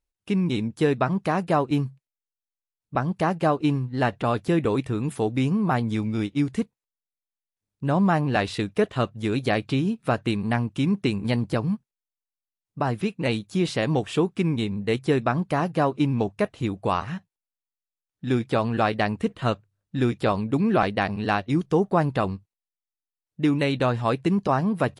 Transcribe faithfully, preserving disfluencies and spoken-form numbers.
Kinh nghiệm chơi bắn cá Gao In. Bắn cá Gao In là trò chơi đổi thưởng phổ biến mà nhiều người yêu thích. Nó mang lại sự kết hợp giữa giải trí và tiềm năng kiếm tiền nhanh chóng. Bài viết này chia sẻ một số kinh nghiệm để chơi bắn cá Gao In một cách hiệu quả. Lựa chọn loại đạn thích hợp, lựa chọn đúng loại đạn là yếu tố quan trọng. Điều này đòi hỏi tính toán và